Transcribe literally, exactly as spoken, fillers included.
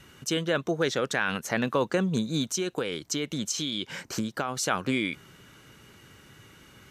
兼任部会首长才能够跟民意接轨、接地气，提高效率。